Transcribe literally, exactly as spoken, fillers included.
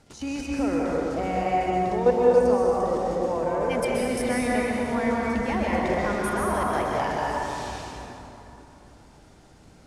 Cheese curd and boiled salted water. It's really starting to form together to become a solid like that.